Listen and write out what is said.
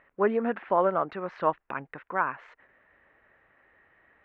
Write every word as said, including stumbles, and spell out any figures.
William had fallen onto a soft bank of grass.